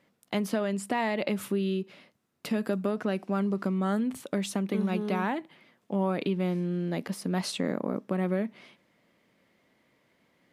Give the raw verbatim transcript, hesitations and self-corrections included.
And so instead, if we took a book, like one book a month or something mm-hmm. like that, or even like a semester or whatever,